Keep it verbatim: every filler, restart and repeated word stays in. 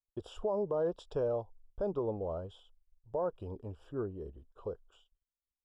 It swung by its tail, pendulum-wise, barking infuriated clicks.